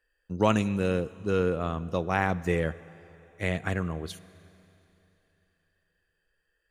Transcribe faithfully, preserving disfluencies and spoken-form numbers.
running the the um, the lab there, and I don't know, it was